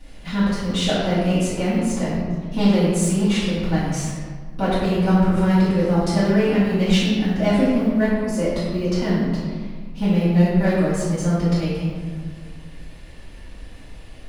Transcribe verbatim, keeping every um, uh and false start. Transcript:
Inhabitants shut their gates against him. He laid siege to the place, but being unprovided with artillery, ammunition, and everything requisite for the attempt, he made no progress in his undertaking.